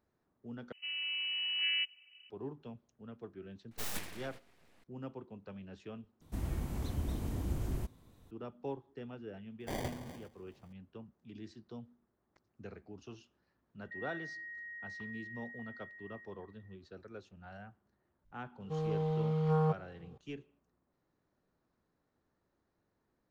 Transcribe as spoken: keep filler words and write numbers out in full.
una por hurto, una por violencia intrafamiliar, una por contaminación, por temas de daño ambiental y aprovechamiento ilícito de recursos naturales, asimismo una captura por orden judicial relacionada a concierto para delinquir.